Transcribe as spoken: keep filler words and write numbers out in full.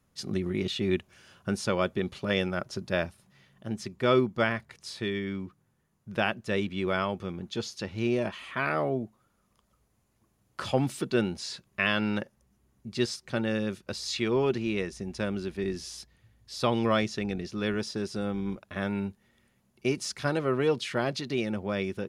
recently reissued, and so I'd been playing that to death. And to go back to that debut album and just to hear how confident and just kind of assured he is in terms of his songwriting and his lyricism, and it's kind of a real tragedy in a way that